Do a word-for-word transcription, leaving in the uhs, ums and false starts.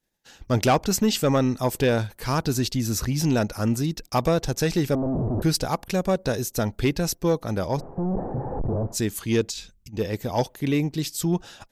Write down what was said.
Man glaubt es nicht, wenn man auf der Karte sich dieses Riesenland ansieht, aber tatsächlich, wenn man die Küste abklappert, da ist Sankt Petersburg an der Ostsee. Die Ostsee friert in der Ecke auch gelegentlich zu.